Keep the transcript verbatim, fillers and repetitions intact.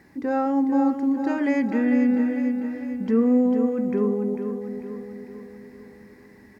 Dormons toutes les deux, do, do, do.